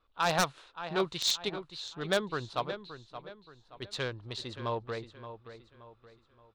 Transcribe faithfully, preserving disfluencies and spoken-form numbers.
I have, I have no distinct, no distinct remembrance of it, remembrance of it, returned Missus Mowbray.